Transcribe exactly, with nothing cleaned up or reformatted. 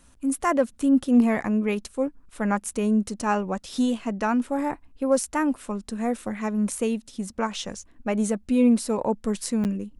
Instead of thinking her ungrateful for not staying to tell what he had done for her, he was thankful to her for having saved his blushes by disappearing so opportunely.